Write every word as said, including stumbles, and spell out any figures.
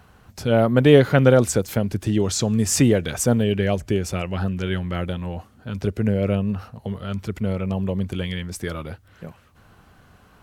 Men det är generellt sett fem till tio år som ni ser det. Sen är ju det alltid så här, vad händer i omvärlden och entreprenören, om entreprenörerna om de inte längre investerade. Ja.